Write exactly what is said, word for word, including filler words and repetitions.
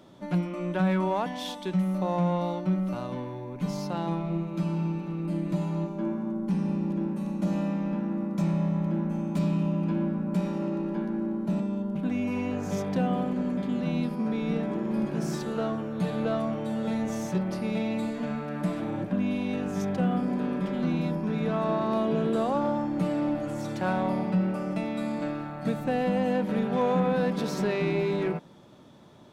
and I watched it fall without a sound. Please don't leave me in this lonely, lonely city. Please don't leave me all alone in this town. With every word you say, you're